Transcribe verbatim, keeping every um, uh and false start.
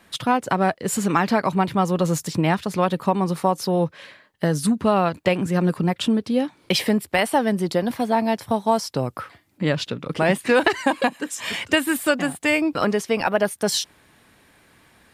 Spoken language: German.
strahlst, aber ist es im Alltag auch manchmal so, dass es dich nervt, dass Leute kommen und sofort so äh, super denken, sie haben eine Connection mit dir? Ich finde es besser, wenn sie Jennifer sagen als Frau Rostock. Ja, stimmt, okay. Weißt du? das, das ist so ja. das Ding. Und deswegen, aber das, das